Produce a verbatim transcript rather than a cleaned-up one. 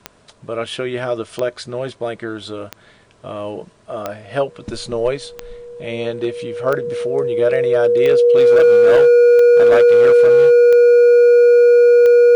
but I'll show you how the Flex noise blankers uh, uh, uh, help with this noise. And if you've heard it before and you got any ideas, please let me know. I'd like to hear from you.